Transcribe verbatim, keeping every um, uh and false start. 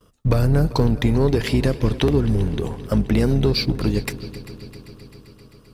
Vanna continuó de gira por todo el mundo, ampliando su proyección.